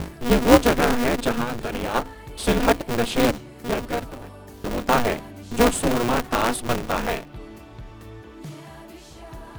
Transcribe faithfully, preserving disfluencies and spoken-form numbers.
ये वो जगह है जहाँ दरिया सिलहट नशेब या गर्द होता है जो सुरमा तास बनता है।